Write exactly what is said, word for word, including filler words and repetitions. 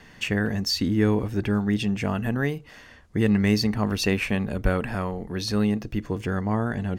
Chair and C E O of the Durham Region, John Henry. We had an amazing conversation about how resilient the people of Durham are and how